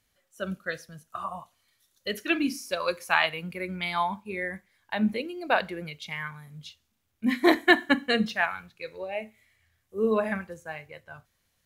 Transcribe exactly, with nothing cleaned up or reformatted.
some Christmas. Oh, it's going to be so exciting getting mail here. I'm thinking about doing a challenge. A challenge giveaway. Ooh, I haven't decided yet though.